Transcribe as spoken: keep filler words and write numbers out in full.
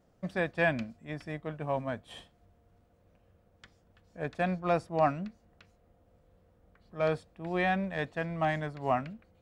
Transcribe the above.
H n is equal to how much? H n plus one plus two n H n minus one